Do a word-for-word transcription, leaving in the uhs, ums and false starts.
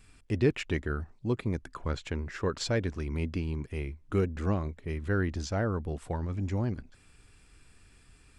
A ditch digger, looking at the question short-sightedly, may deem a good drunk a very desirable form of enjoyment.